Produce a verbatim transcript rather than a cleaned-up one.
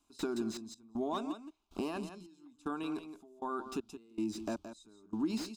episode in season one, and he is returning for today's episode. Reese